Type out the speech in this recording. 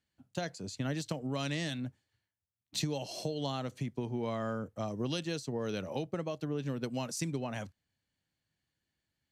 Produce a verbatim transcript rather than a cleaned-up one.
Texas. You know, I just don't run in to a whole lot of people who are uh, religious or that are open about the religion or that want seem to want to have